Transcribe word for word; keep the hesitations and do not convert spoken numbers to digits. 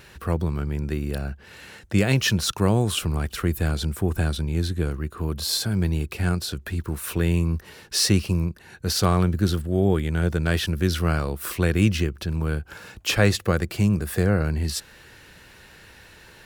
problem. I mean, the uh, the ancient scrolls from like three thousand, four thousand years ago record so many accounts of people fleeing, seeking asylum because of war. You know, the nation of Israel fled Egypt and were chased by the king, the Pharaoh, and his